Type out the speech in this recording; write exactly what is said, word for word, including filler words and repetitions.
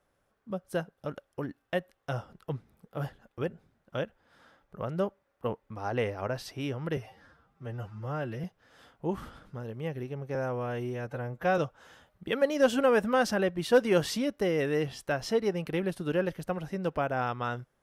A ver, a ver, a ver. Probando. Pro vale, ahora sí, hombre. Menos mal, ¿eh? Uf, madre mía, creí que me quedaba ahí atrancado. Bienvenidos una vez más al episodio siete de esta serie de increíbles tutoriales que estamos haciendo para